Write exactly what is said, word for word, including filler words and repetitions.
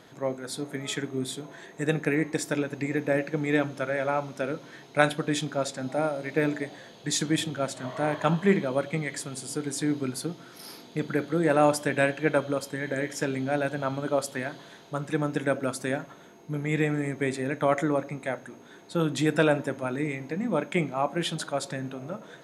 progress, finished goods, ఏదైనా credit ఇస్తారా లేకపోతే డైరెక్ట్ డైరెక్ట్గా మీరే అమ్ముతారా, ఎలా అమ్ముతారు, ట్రాన్స్పోర్టేషన్ కాస్ట్ ఎంత, రిటైల్కి డిస్ట్రిబ్యూషన్ కాస్ట్ ఎంత, కంప్లీట్గా వర్కింగ్ ఎక్స్పెన్సెస్, రిసీవబుల్స్ ఎప్పుడెప్పుడు ఎలా వస్తాయి, డైరెక్ట్గా డబ్బులు వస్తాయా, డైరెక్ట్ సెల్లింగా లేకపోతే నమ్మదుగా వస్తాయా, మంత్లీ మంత్లీ డబ్బులు వస్తాయా, మీరేమి పే చేయాలి, టోటల్ వర్కింగ్ క్యాపిటల్, సో జీతాలు ఎంత ఇవ్వాలి ఏంటని వర్కింగ్ ఆపరేషన్స్ కాస్ట్ ఎంత ఉందో